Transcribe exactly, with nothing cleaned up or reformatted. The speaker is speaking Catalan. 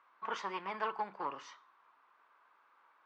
Procediment del concurs.